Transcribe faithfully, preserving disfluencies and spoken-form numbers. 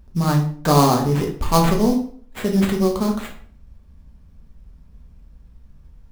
My God, is it possible? Said Mister Wilcox.